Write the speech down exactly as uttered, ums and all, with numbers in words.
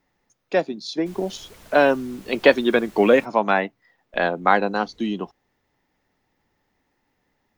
Kevin Swinkels. Um, en Kevin, je bent een collega van mij. Uh, maar daarnaast doe je nog